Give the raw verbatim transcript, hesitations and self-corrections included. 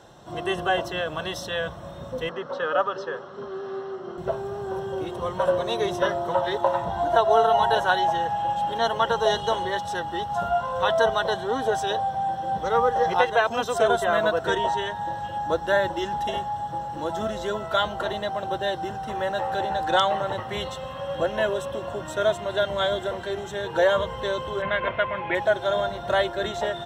મિતેશભાઈ છે, મનીષ છે, જયદીપ છે, બરાબર છે. પીચ ઓલમોસ્ટ બની ગઈ છે કમ્પ્લીટ. બધા બોલર માટે સારી છે, સ્પિનર માટે તો એકદમ બેસ્ટ છે પીચ. ફાસ્ટર માટે જોયું જશે, બરાબર છે. મિતેશભાઈ આપને શું કહેવું છે? મહેનત કરી છે બધાએ દિલથી, મજૂરી જેવું કામ કરીને પણ બધાએ દિલથી મહેનત કરીને ગ્રાઉન્ડ અને પીચ બંને વસ્તુ ખૂબ સરસ મજાનું આયોજન કર્યું છે. ગયા વખતે હતું એના કરતાં પણ બેટર કરવાની ટ્રાય કરી છે.